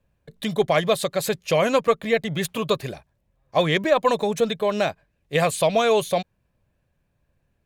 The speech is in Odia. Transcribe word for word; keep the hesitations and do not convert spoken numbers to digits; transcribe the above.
ବ୍ୟକ୍ତିଙ୍କୁ ପାଇବା ସକାଶେ ଚୟନ ପ୍ରକ୍ରିୟାଟି ବିସ୍ତୃତ ଥିଲା, ଆଉ ଏବେ ଆପଣ କହୁଛନ୍ତି କ'ଣ ନା ଏହା ସମୟ ଓ ସମ୍